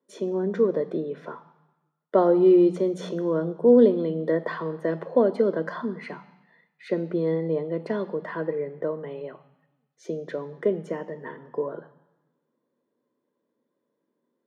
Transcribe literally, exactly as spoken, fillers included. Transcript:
晴雯住的地方。宝玉见晴雯孤零零地躺在破旧的炕上，身边连个照顾她的人都没有，心中更加的难过了。